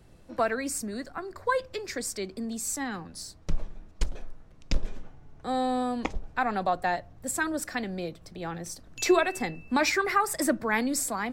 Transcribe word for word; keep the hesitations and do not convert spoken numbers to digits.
Buttery smooth. I'm quite interested in these sounds. Um, I don't know about that. The sound was kind of mid, to be honest. two out of ten. Mushroom House is a brand new slime